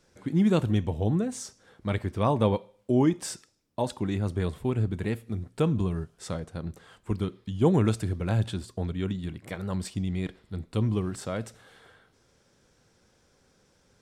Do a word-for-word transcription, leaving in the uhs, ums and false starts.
Ik weet niet wie dat ermee begonnen is, maar ik weet wel dat we ooit als collega's bij ons vorige bedrijf een Tumblr-site hebben. Voor de jonge, lustige beleggertjes onder jullie, jullie kennen dat misschien niet meer, een Tumblr-site.